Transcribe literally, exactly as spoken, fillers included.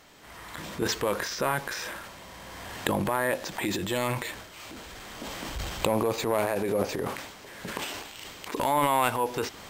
This book sucks. Don't buy it. It's a piece of junk. Don't go through what I had to go through. So all in all, I hope this